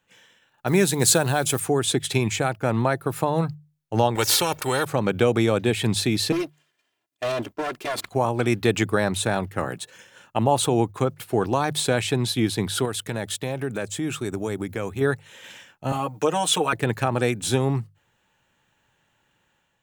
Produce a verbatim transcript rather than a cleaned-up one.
I'm using a Sennheiser four sixteen shotgun microphone, along with software from Adobe Audition C C and broadcast quality Digigram sound cards. I'm also equipped for live sessions using Source Connect Standard. That's usually the way we go here. Uh, but also I can accommodate Zoom